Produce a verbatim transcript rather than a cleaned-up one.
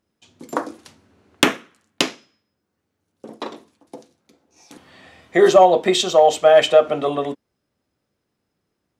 Here's all the pieces all smashed up into little